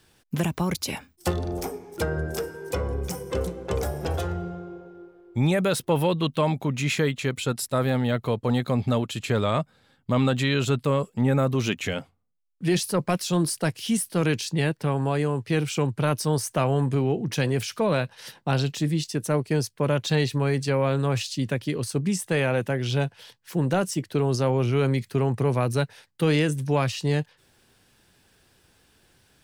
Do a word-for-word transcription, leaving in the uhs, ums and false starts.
w raporcie. Nie bez powodu, Tomku, dzisiaj Cię przedstawiam jako poniekąd nauczyciela. Mam nadzieję, że to nie nadużycie. Wiesz co, patrząc tak historycznie, to moją pierwszą pracą stałą było uczenie w szkole, a rzeczywiście całkiem spora część mojej działalności takiej osobistej, ale także fundacji, którą założyłem i którą prowadzę, to jest właśnie